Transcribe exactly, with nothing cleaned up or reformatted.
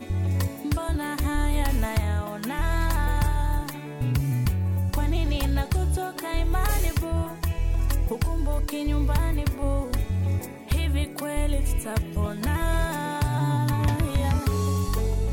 Mbona haya nayaona? Kwa nini nakutoka imani bu? Hukumbuki nyumbani bu? Hivi kweli tutapona?